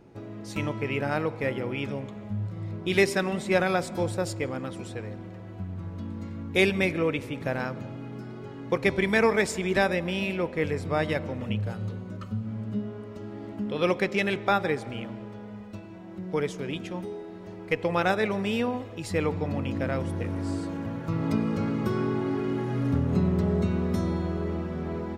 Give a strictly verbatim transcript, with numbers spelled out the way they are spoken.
sino que dirá lo que haya oído y les anunciará las cosas que van a suceder. Él me glorificará, porque primero recibirá de mí lo que les vaya comunicando. Todo lo que tiene el Padre es mío. Por eso he dicho que tomará de lo mío y se lo comunicará a ustedes.